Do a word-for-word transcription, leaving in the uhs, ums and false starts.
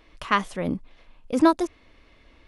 Catherine, is not this